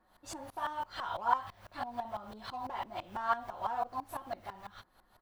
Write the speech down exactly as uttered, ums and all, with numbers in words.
ดิฉันทราบค่ะว่าทางโรงแรมเรามีห้องแบบไหนบ้างแต่ว่าเราต้องทราบเหมือนกันนะคะ